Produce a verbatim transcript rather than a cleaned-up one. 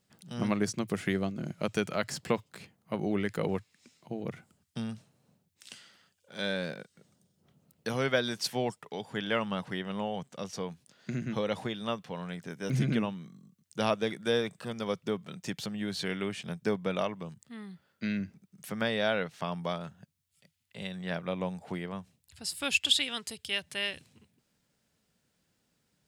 Mm. När man lyssnar på skivan nu. Att det är ett axplock av olika år. år. Mm. Eh, jag har ju väldigt svårt att skilja de här skivorna åt. Alltså mm. höra skillnad på dem riktigt. Jag tycker mm. de... Det, hade, det kunde vara ett dubbel, typ som User Illusion, ett dubbelalbum. Mm. Mm. För mig är det fan bara en jävla lång skiva. Fast första skivan tycker jag att det